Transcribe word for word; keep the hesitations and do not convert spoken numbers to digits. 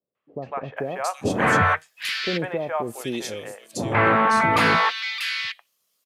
Flash F sharp. Finish off with F two.